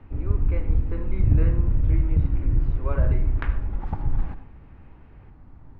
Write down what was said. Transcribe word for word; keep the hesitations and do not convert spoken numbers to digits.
You can instantly learn three new skills. What are they?